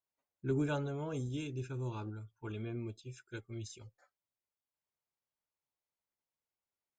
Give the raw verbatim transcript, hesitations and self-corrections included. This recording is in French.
Le Gouvernement y est défavorable, pour les mêmes motifs que la commission.